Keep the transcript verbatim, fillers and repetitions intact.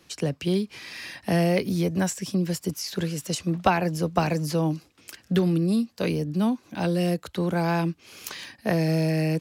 lepiej. I jedna z tych inwestycji, z których jesteśmy bardzo, bardzo dumni, to jedno, ale która